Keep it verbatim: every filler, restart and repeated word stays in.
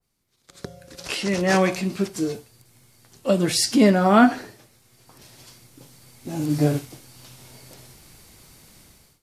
Okay, now we can put the other skin on. Now we've got